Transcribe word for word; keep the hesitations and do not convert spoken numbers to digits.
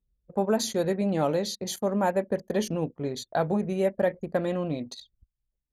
La població de Vinyoles és formada per tres nuclis, avui dia pràcticament units.